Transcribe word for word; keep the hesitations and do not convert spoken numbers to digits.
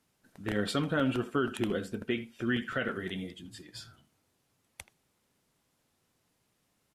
They are sometimes referred to as the Big Three credit rating agencies.